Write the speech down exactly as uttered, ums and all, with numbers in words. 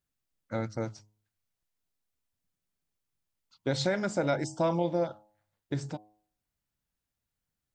Evet, evet. Ya şey mesela İstanbul'da İstanbul